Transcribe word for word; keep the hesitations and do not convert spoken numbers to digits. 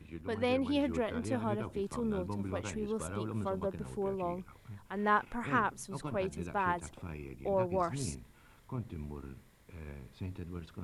But then he had written to her a fatal note of which we will speak further before long, and that perhaps was quite as bad, or worse.